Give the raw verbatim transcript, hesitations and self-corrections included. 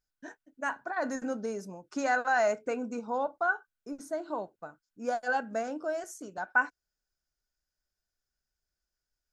Na praia de nudismo, que ela é, tem de roupa e sem roupa. E ela é bem conhecida. A parte